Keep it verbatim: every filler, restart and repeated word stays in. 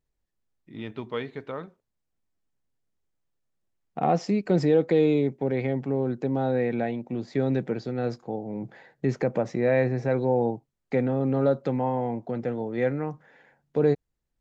¿Y en tu país qué tal? Ah, sí, considero que, por ejemplo, el tema de la inclusión de personas con discapacidades es algo que no, no lo ha tomado en cuenta el gobierno.